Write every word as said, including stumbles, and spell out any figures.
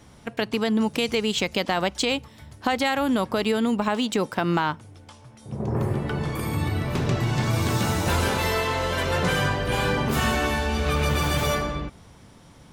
પ્રતિબંધ મૂકે તેવી શક્યતા વચ્ચે હજારો નોકરીઓનું ભાવિ જોખમમાં.